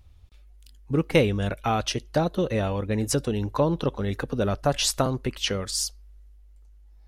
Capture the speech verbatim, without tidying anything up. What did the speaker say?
Bruckheimer ha accettato e ha organizzato un incontro con il capo della Touchstone Pictures.